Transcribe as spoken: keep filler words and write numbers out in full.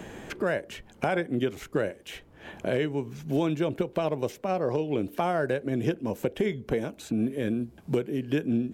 Scratch. I didn't get a scratch. I was, one jumped up out of a spider hole and fired at me and hit my fatigue pants, and, and but it didn't